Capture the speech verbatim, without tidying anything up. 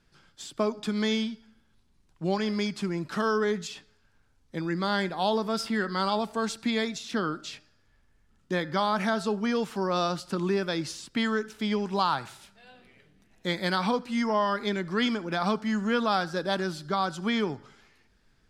spoke to me, wanting me to encourage and remind all of us here at Mount Olive First P H Church that God has a will for us to live a Spirit-filled life. And, and I hope you are in agreement with that. I hope you realize that that is God's will.